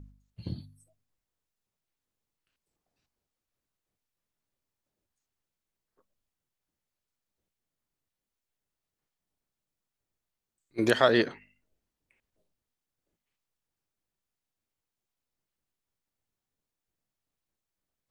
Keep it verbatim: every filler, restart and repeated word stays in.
دي حقيقة.